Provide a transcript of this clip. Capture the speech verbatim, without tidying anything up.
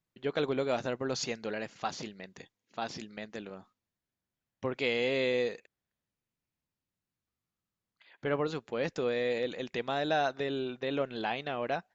Yo calculo que va a estar por los cien dólares fácilmente. Fácilmente lo. Porque, pero por supuesto, eh, el, el tema de la, del, del online ahora.